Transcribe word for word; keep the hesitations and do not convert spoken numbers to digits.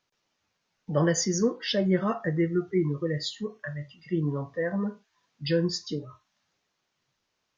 Dans la saison, Shayera a développé une relation avec Green Lantern John Stewart.